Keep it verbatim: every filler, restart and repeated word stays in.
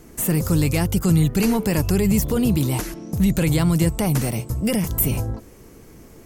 Essere collegati con il primo operatore disponibile. Vi preghiamo di attendere. Grazie.